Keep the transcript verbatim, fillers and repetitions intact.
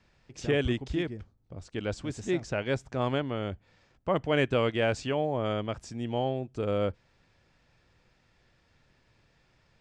Quelle équipe? Compliqué. Parce que la Swiss League, ça. ça reste quand même un, pas un point d'interrogation. Euh, Martini monte. Euh,